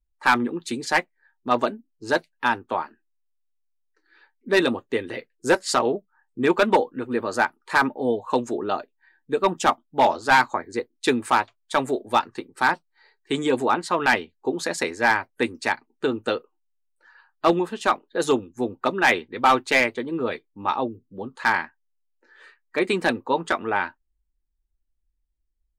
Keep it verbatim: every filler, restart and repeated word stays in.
tham nhũng chính sách mà vẫn rất an toàn. Đây là một tiền lệ rất xấu nếu cán bộ được liệt vào dạng tham ô không vụ lợi, được ông Trọng bỏ ra khỏi diện trừng phạt trong vụ Vạn Thịnh Phát, thì nhiều vụ án sau này cũng sẽ xảy ra tình trạng tương tự. Ông Nguyễn Phú Trọng sẽ dùng vùng cấm này để bao che cho những người mà ông muốn tha. Cái tinh thần của ông Trọng là